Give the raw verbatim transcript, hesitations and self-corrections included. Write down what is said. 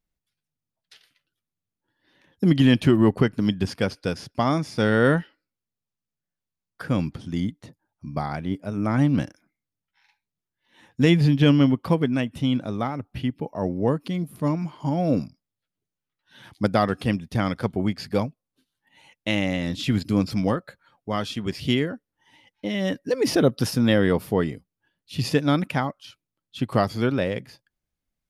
Let me get into it real quick. Let me discuss the sponsor. Complete body alignment. Ladies and gentlemen, with COVID nineteen, a lot of people are working from home. My daughter came to town a couple weeks ago, and she was doing some work while she was here. And let me set up the scenario for you. She's sitting on the couch. She crosses her legs.